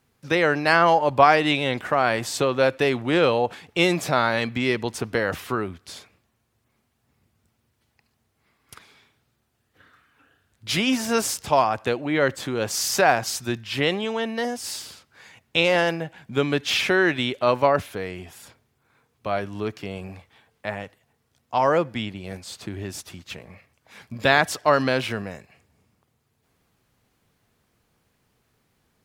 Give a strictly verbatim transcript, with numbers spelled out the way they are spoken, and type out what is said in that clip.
they are now abiding in Christ so that they will, in time, be able to bear fruit. Jesus taught that we are to assess the genuineness and the maturity of our faith by looking at our obedience to his teaching. That's our measurement.